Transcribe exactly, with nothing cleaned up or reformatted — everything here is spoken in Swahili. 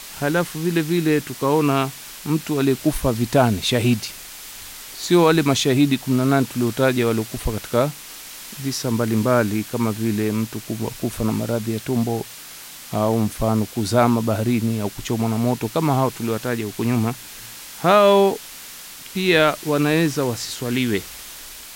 Halafu vile vile tukaona mtu aliyekufa vitani, shahidi. Sio wale mashahidi kumi na nane tuliotaja waliokufa katika visa mbalimbali kama vile mtu kufa na maradhi ya tumbo, au mfano kuzama baharini au kuchomwa na moto kama hao tuliwataja huko nyuma. Hao pia wanaweza wasiswaliwe.